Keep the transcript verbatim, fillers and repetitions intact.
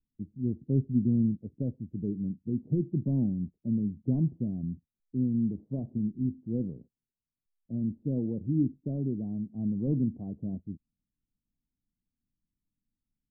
they're supposed to be doing asbestos abatement. They take the bones and they dump them in the fucking East River. And so what he started on, on the Rogan podcast is